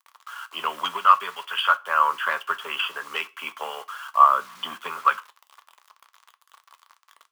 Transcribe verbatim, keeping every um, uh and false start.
You know, we would not be able to shut down transportation and make people uh, do things like